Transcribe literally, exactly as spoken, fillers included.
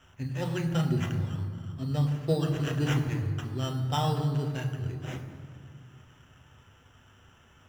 In every thunderstorm, enough force is dissipated to land thousands of hectares.